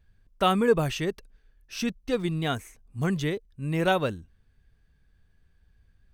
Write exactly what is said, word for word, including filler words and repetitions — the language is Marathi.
तामिळ भाषेत शित्य विन्यास म्हणजे नेरावल.